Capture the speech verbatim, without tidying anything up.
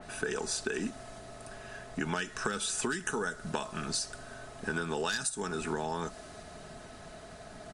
fail state. You might press three correct buttons, and then the last one is wrong.